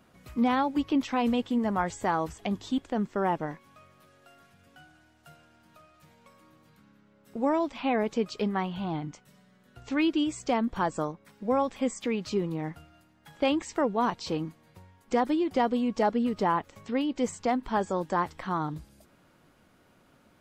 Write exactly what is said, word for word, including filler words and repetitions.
Now we can try making them ourselves and keep them forever. World Heritage in my hand. three D STEM Puzzle, World History Junior. Thanks for watching. w w w dot three d stem puzzle dot com